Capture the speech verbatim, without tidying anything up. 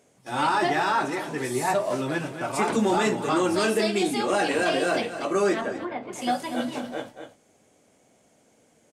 Ah, ya, déjate pelear, por lo menos está raro. Es tu momento, no, no el del niño. Dale, dale, dale, aprovecha. Si la otra que